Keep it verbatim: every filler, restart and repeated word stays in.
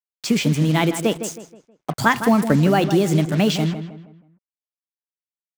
Institutions in the United States, a platform for new ideas and information,